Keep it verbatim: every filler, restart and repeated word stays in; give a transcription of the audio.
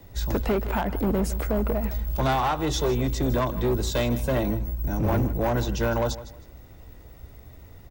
to take part in this program. Well, now, obviously, you two don't do the same thing. Now, one, one is a journalist.